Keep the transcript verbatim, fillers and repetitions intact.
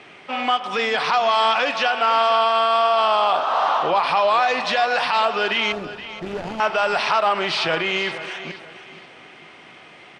مقضي حوائجنا وحوائج الحاضرين في هذا الحرم الشريف.